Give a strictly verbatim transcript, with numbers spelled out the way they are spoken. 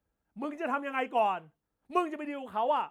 มึงจะทำยังไงก่อนมึงจะไปดีลเขาอ่ะ